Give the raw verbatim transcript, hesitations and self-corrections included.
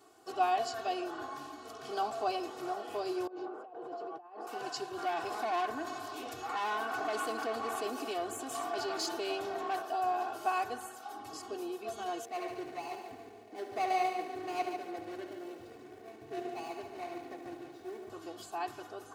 Duarte, que, vai, que não foi, não foi hoje iniciada as atividades por motivo da reforma. Ah, vai ser em torno de cem crianças. A gente tem uma, uh, vagas disponíveis na escola privada, na escola primária e formadora também privada para a educação infantil, para o berçário, para todos.